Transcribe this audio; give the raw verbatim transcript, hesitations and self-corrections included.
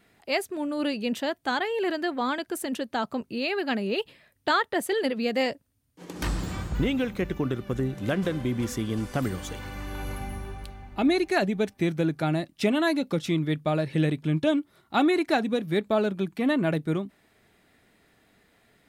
S முன்னூறு என்ற தரையிலிருந்து வானுக்கு சென்று தாக்கும் ஏவுகணையை டார்டஸில் நிறுவியது. நீங்கள் கேட்டுக்கொண்டிருப்பது லண்டன் பிபிசியின் தமிழோசை. அமெரிக்க அதிபர் தேர்தலுக்கான ஜனநாயக கட்சியின் வேட்பாளர் ஹிலரி கிளின்டன் அமெரிக்க அதிபர் வேட்பாளர்களுக்கென நடைபெறும்